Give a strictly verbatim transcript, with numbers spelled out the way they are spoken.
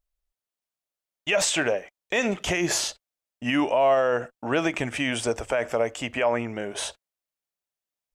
yesterday, in case you are really confused at the fact that I keep yelling moose,